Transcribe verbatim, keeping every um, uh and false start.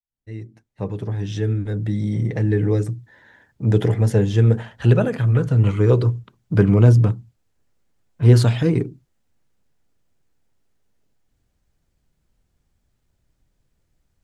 أكيد. فبتروح الجيم بيقلل الوزن. بتروح مثلا الجيم، خلي بالك عامة الرياضة بالمناسبة هي صحية.